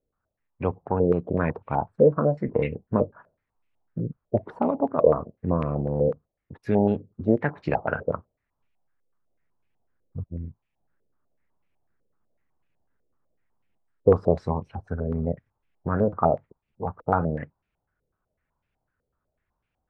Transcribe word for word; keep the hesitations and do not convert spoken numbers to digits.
六本木駅前とか、そういう話で、まあ、奥沢とかは、まあ、あの、普通に住宅地だからさ、うん、そうそうそう、さすがにね。まあなんか、わかんない。